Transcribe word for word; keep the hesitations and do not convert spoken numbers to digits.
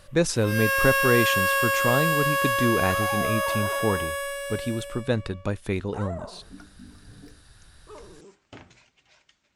Bessel made preparations for trying what he could do at it in eighteen forty, but he was prevented by fatal illness.